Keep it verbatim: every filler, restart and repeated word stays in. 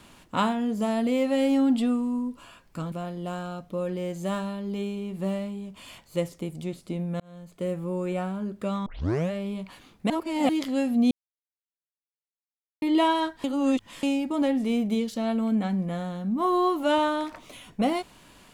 Als alle veillon giù, quand va là per les alle veille, se stiv just humain, ste voi al camp veille. Mais donc elle est revenue là, rouge, et bon elle dit dire chalon nana, mova, mais